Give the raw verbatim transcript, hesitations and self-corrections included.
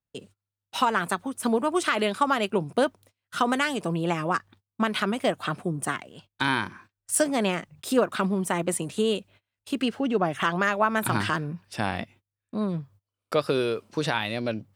พอหลังจากสมมุติว่าผู้ชายเดินเข้ามาในกลุ่มปุ๊บเขามานั่งอยู่ตรงนี้แล้วอ่ะมันทำให้เกิดความภูมิใจอ่าซึ่งอันเนี้ยคีย์เวิร์ดความภูมิใจเป็นสิ่งที่พี่ปีพูดอยู่บ่อยครั้งมากว่ามันสำคัญใช่อืมก็คือผู้ชายเนี่ยมัน